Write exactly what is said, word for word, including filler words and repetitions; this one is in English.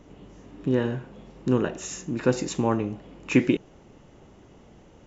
ya no lights because it's morning three P M